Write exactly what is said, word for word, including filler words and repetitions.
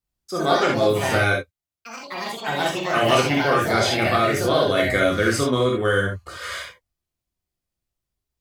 Some other modes that a lot of people are gushing about as well, like, uh, there's a mode where